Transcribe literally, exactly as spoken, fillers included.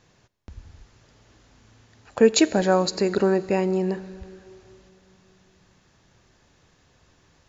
включи пожалуйста игру на пианино